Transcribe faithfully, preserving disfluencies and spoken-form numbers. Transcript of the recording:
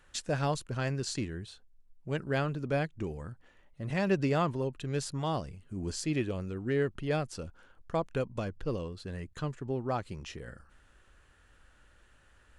the house behind the cedars, went round to the back door, and handed the envelope to Miss Molly, who was seated on the rear piazza, propped up by pillows in a comfortable rocking chair.